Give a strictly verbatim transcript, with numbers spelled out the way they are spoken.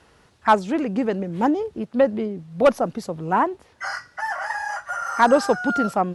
has really given me money. It made me bought some piece of land. Had also put in some